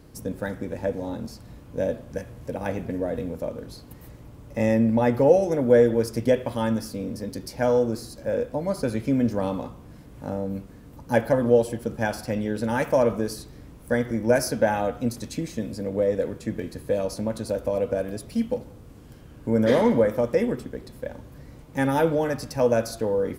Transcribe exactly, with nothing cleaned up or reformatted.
than frankly the headlines that, that, that I had been writing with others. And my goal in a way was to get behind the scenes and to tell this uh, almost as a human drama. Um, I've covered Wall Street for the past ten years, and I thought of this frankly less about institutions in a way that were too big to fail so much as I thought about it as people who in their own way thought they were too big to fail. And I wanted to tell that story